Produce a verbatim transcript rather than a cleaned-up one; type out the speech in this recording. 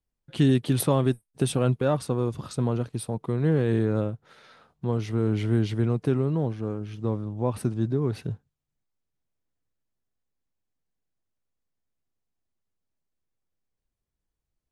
Qu'ils qu'ils soient invités sur N P R, ça veut forcément dire qu'ils sont connus et euh, moi je vais, je vais, je vais noter le nom, je, je dois voir cette vidéo aussi.